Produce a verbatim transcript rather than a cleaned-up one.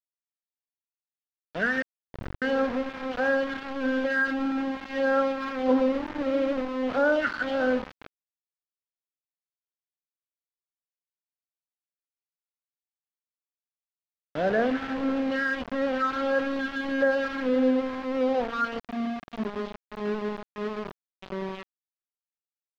ألم نجعل له عينين